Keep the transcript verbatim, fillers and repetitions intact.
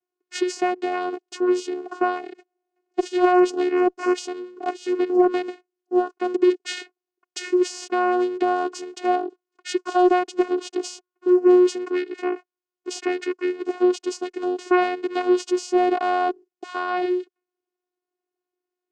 She sat down, twitching and crying. A few hours later, a person, a human woman, walked on the beach. Two snarling dogs in tow. She called out to the hostess, who rose and greeted her. The stranger greeted the hostess like an old friend, and the hostess said, um, hi.